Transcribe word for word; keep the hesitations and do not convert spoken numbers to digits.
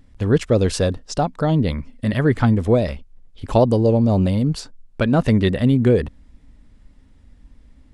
The rich brother said, "Stop grinding, in every kind of way." He called the little mill names, but nothing did any good.